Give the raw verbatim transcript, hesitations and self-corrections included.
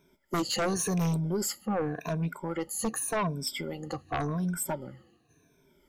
They chose the name Lucifer and recorded six songs during the following summer.